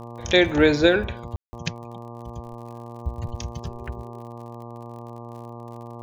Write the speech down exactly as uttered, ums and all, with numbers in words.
expected result